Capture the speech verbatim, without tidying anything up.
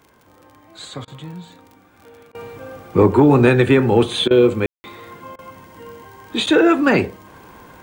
Sausages? Well, go on then if you must. Serve me. Serve me!